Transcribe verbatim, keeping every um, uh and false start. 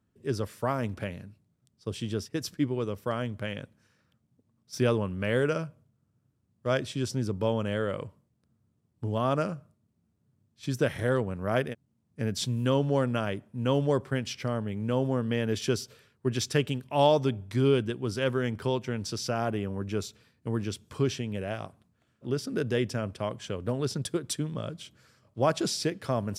is a frying pan. So she just hits people with a frying pan. It's the other one, Merida, right? She just needs a bow and arrow. Moana, she's the heroine, right? And it's no more knight, no more Prince Charming, no more men. It's just, we're just taking all the good that was ever in culture and society, and we're just and we're just pushing it out. Listen to a daytime talk show. Don't listen to it too much. Watch a sitcom and